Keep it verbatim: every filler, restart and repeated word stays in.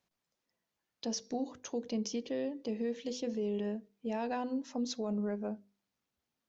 Das Buch trug den Titel "Der höfliche Wilde: Jagan vom Swan River".